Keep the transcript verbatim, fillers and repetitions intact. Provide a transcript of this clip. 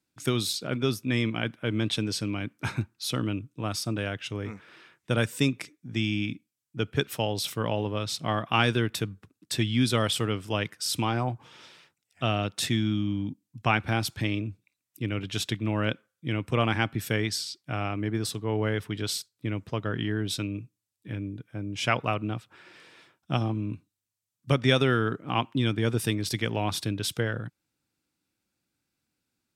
those uh, those name, I, I mentioned this in my sermon last Sunday, actually, mm. that I think the the pitfalls for all of us are either to to use our sort of like smile uh, to bypass pain, you know, to just ignore it, you know, put on a happy face. Uh, maybe this will go away if we just, you know, plug our ears and and and shout loud enough. Um, but the other, uh, you know, the other thing is to get lost in despair.